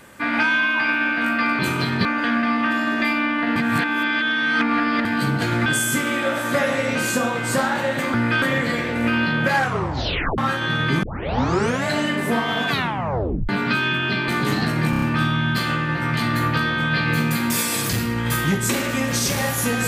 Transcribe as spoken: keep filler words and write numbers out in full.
You're taking chances